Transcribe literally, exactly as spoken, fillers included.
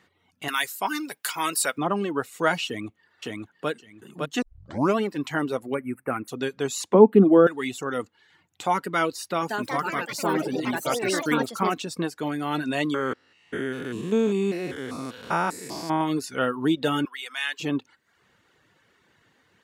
And I find the concept not only refreshing, but, but just brilliant in terms of what you've done. So there, there's spoken word where you sort of talk about stuff and talk about the songs, and you've got the stream of consciousness going on, and then your songs are redone, reimagined.